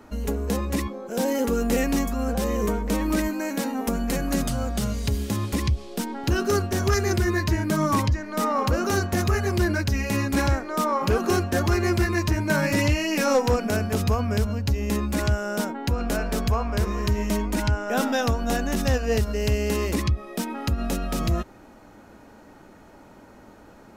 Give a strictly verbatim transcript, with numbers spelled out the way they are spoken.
Ay, bangene kote, kimwena kama bangene kote. Lokonte kwene mena cheno, lokonte kwene mena chena, lokonte kwene mena chena. Iyo bona ne pome kuchina, bona ne pome kuchina. Kame ongane levele.